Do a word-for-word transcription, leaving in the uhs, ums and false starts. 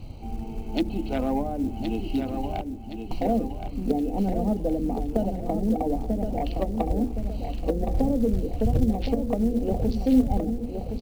انت كروان انت كروان يعني انا النهارده لما افترض قانون او افترض اشراط قانون، المفترض ان افتراض ان اشراط قانون يخصني انا